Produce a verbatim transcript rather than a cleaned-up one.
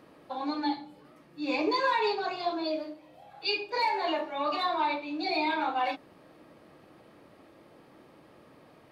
തോന്നുന്നേ. എന്നതാണ് ഈ മറിയാമ്മ ഇത്? ഇത്രയും നല്ല പ്രോഗ്രാം ആയിട്ട് ഇങ്ങനെയാണോ കളി?